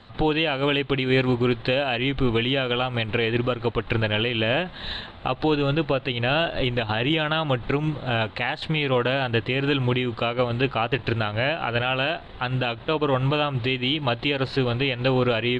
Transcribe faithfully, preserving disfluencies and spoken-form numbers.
அப்போதே அகவிலைப்படி உயர்வு குறித்த அறிவிப்பு வெளியாகலாம் என்று எதிர்பார்க்கப்பட்டிருந்த நிலையில் அப்போது வந்து பார்த்திங்கன்னா இந்த ஹரியானா மற்றும் காஷ்மீரோட அந்த தேர்தல் முடிவுக்காக வந்து காத்துட்ருந்தாங்க. அதனால் அந்த அக்டோபர் ஒன்பதாம் தேதி மத்திய அரசு வந்து எந்த ஒரு அறிவிப்பு